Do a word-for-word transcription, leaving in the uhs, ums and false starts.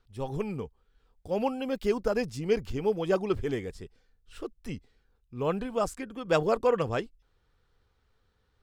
জঘন্য! কমন রুমে কেউ তাদের জিমের ঘেমো মোজাগুলো ফেলে গেছে। সত্যি, লন্ড্রি বাস্কেটগুলো ব্যবহার করো না, ভাই।